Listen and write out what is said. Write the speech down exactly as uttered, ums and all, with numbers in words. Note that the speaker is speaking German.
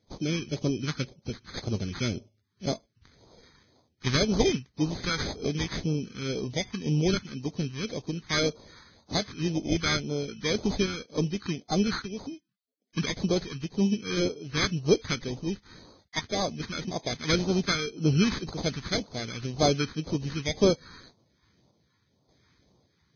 Ne, das kann, das, das kann doch gar nicht sein. Ja. Wir werden sehen, wie sich das in den nächsten äh, Wochen und Monaten entwickeln wird. Auf jeden Fall hat W W E da eine deutliche Entwicklung angestoßen. Und ob es eine deutliche Entwicklung äh, werden wird tatsächlich, auch da müssen wir erstmal abwarten. Aber es ist auf jeden Fall eine höchst interessante Zeit gerade. Also weil das wird so diese Woche